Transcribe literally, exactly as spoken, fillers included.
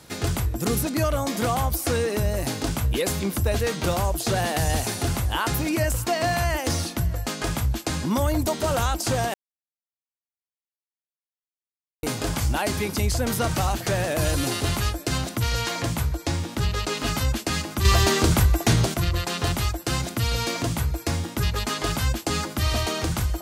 Drudzy biorą dropsy, jest im wtedy dobrze, a ty jesteś moim dopalaczem, najpiękniejszym zapachem.